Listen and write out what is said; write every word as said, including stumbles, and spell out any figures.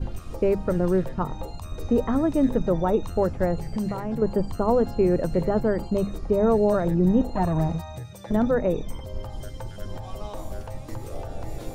escape from the rooftop. The elegance of the white fortress combined with the solitude of the desert makes Darawar a unique getaway. Number eight.